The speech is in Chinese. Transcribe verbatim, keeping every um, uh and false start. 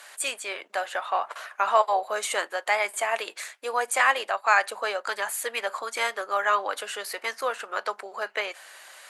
寂静的时候，然后我会选择待在家里，因为家里的话就会有更加私密的空间，能够让我就是随便做什么都不会被